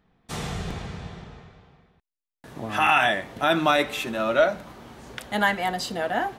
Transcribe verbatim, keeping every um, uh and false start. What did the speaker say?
Wow. Hi, I'm Mike Shinoda. And I'm Anna Shinoda.